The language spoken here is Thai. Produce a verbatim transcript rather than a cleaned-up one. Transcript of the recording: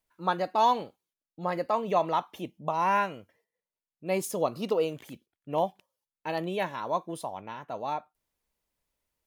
มันจะต้องมันจะต้องยอมรับผิดบ้างในส่วนที่ตัวเองผิดเนาะอันนี้อย่าหาว่ากูสอนนะแต่ว่า